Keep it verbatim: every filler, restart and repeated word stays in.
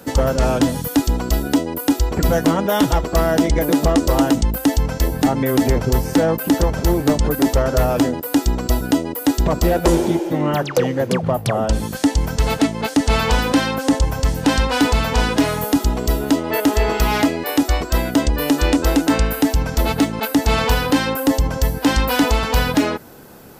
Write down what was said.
caralho. Se pegando a rapariga do papai. Ah, meu Deus do céu, que confusão foi do caralho. Passei a noite com a quenga do papai.